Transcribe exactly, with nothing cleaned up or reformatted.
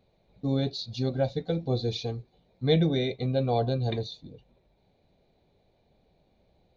to its geographical position midway in the Northern Hemisphere.